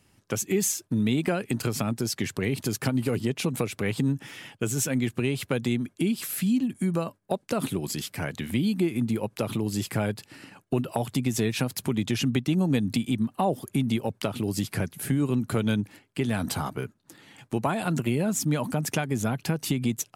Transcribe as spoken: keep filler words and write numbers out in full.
Das ist ein mega interessantes Gespräch, das kann ich euch jetzt schon versprechen. Das ist ein Gespräch, bei dem ich viel über Obdachlosigkeit, Wege in die Obdachlosigkeit und auch die gesellschaftspolitischen Bedingungen, die eben auch in die Obdachlosigkeit führen können, gelernt habe. Wobei Andreas mir auch ganz klar gesagt hat, hier geht's